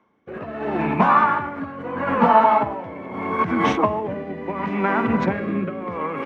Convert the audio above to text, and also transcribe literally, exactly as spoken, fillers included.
My mother-in-law, so open and tender.